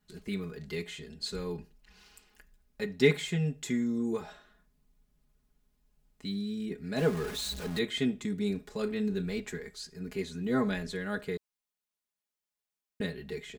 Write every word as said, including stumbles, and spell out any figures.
the theme of addiction. So, addiction to the metaverse, addiction to being plugged into the matrix. In the case of the Neuromancer, in our case, internet addiction.